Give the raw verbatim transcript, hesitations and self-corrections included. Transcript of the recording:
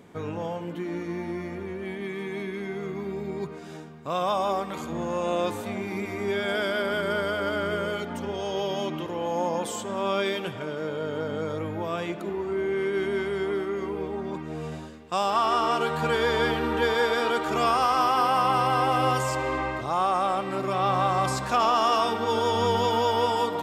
long dew an chwathiet o dros ein herwau gwyw ar cryndir cras gan ras cawod